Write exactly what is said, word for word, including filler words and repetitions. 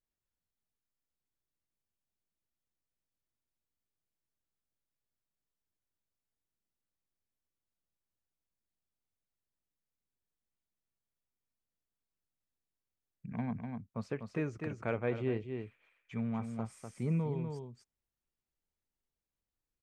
Não, não, com certeza, cara. O cara vai de, de um assassino